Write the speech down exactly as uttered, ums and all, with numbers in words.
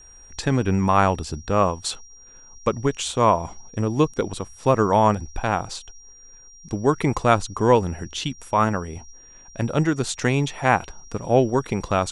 timid and mild as a dove's, but which saw, in a look that was a flutter on and past, the working-class girl in her cheap finery, and under the strange hat that all working-class